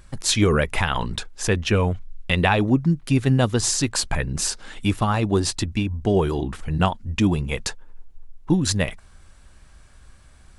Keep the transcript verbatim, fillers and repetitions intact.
"That's your account," said Joe, "and I wouldn't give another sixpence if I was to be boiled for not doing it. Who's next?"